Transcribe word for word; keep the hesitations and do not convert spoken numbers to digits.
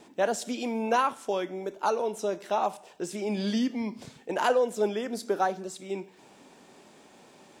Ja, dass wir ihm nachfolgen mit all unserer Kraft, dass wir ihn lieben in all unseren Lebensbereichen, dass wir ihn